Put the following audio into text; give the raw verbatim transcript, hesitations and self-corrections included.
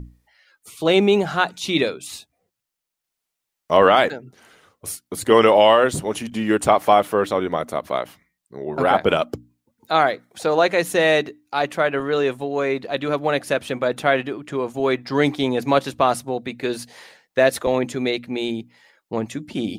Flaming Hot Cheetos. All right. Let's, let's go into ours. Why don't you do your top five first? I'll do my top five. And we'll okay. wrap it up. All right. So like I said, I try to really avoid – I do have one exception, but I try to do, to avoid drinking as much as possible because that's going to make me want to pee.